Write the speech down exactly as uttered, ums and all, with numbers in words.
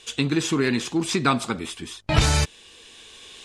ინგლისური ენის კურსი დამწყებისთვის.